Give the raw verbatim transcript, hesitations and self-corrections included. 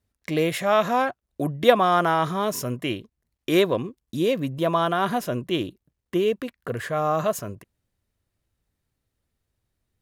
क्लेशाः उढ्यमानाः सन्ति एवं ये विद्यमानाः सन्ति तेऽपि कृशाः सन्ति।